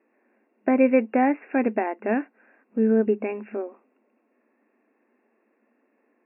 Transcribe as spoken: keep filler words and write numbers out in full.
But if it does for the better, we will be thankful.